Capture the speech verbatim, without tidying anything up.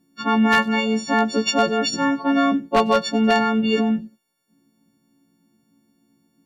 من نغمه سبز و چادر سر کنم، باباتون برم بیرون.